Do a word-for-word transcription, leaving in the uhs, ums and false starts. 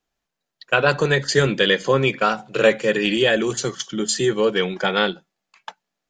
Cada conexión telefónica requeriría el uso exclusivo de un canal.